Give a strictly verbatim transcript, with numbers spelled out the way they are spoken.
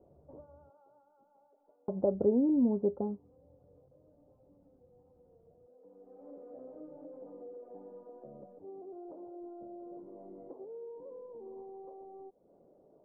Добрынин музыка.